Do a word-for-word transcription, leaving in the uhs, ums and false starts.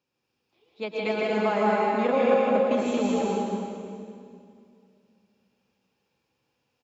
Я тебя называю не робот, а писюн.